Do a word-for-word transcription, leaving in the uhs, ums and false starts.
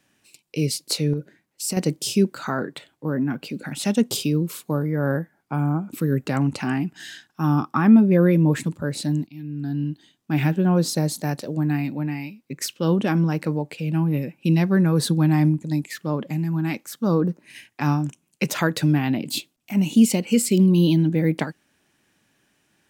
is to set a cue card, or not cue card, set a cue for your uh, for your downtime. Uh, I'm a very emotional person, and, and my husband always says that when I when I explode, I'm like a volcano. He never knows when I'm gonna explode, and then when I explode, uh, it's hard to manage. And he said he's seen me in a very dark